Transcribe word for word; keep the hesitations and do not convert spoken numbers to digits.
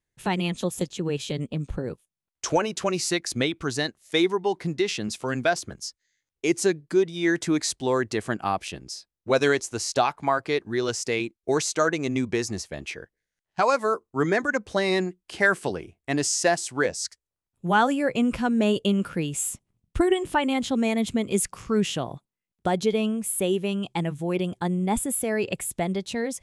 financial situation improve. twenty twenty-six may present favorable conditions for investments. It's a good year to explore different options, whether it's the stock market, real estate, or starting a new business venture. However, remember to plan carefully and assess risk. While your income may increase, prudent financial management is crucial. Budgeting, saving, and avoiding unnecessary expenditures